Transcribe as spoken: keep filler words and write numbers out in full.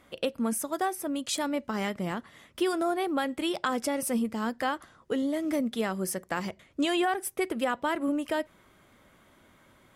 एक मसौदा समीक्षा में पाया गया कि उन्होंने मंत्री आचार संहिता का उल्लंघन किया हो सकता है। न्यूयॉर्क स्थित व्यापार भूमि का